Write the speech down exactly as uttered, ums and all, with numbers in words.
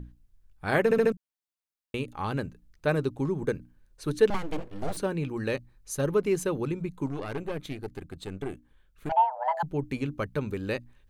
ஆடம்ஸே ஆனந்த் தனது குழுவுடன் சுவிட்சர்லாந்தின் லூசானில் உள்ள சர்வதேச ஒலிம்பிக் குழு அருங்காட்சியகத்திற்குச் சென்று ஃபிடே உலகப் போட்டியில் பட்டம் வெல்ல